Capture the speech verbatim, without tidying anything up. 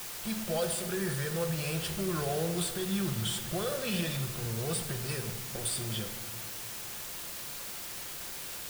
que pode sobreviver no ambiente por longos períodos. Quando ingerido por um hospedeiro, ou seja,